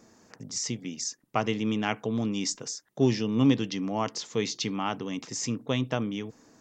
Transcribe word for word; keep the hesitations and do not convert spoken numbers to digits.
de civis para eliminar comunistas, cujo número de mortes foi estimado entre cinquenta mil